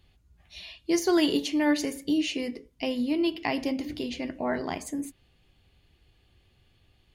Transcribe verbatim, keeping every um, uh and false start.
Usually each nurse is issued a unique identification or license.